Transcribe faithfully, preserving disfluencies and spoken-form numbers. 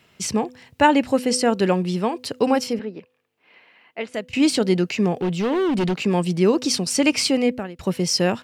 par les professeurs de langue vivante au mois de février. Elle s'appuie sur des documents audio ou des documents vidéo qui sont sélectionnés par les professeurs